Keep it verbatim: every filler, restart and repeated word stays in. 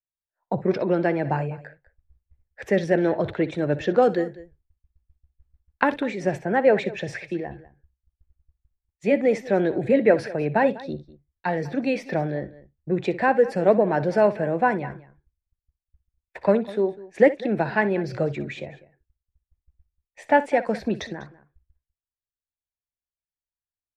Oprócz oglądania bajek. Chcesz ze mną odkryć nowe przygody? Artuś zastanawiał się przez chwilę. Z jednej strony uwielbiał swoje bajki, ale z drugiej strony był ciekawy, co Robo ma do zaoferowania. W końcu z lekkim wahaniem zgodził się. Stacja kosmiczna.